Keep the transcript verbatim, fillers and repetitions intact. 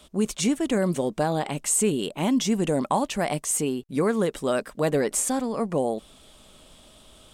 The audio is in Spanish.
With Juvederm Volbella X C and Juvederm Ultra X C, your lip look, whether it's subtle or bold,